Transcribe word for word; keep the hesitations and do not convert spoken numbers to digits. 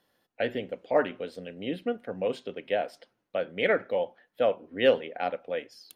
I think the party was an amusement for most of the guests, but Mirko felt really out of place.